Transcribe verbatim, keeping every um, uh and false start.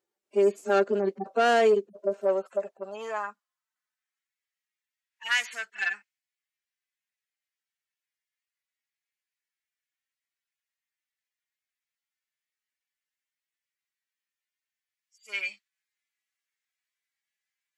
que estaba con el papá y el papá fue a buscar comida. Ah, es otra. Sí.